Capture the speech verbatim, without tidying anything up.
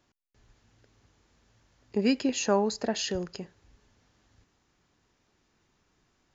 вики шоу страшилки